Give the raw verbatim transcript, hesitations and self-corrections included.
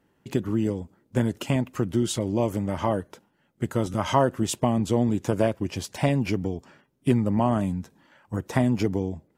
make it real, then it can't produce a love in the heart, because the heart responds only to that which is tangible in the mind, or tangible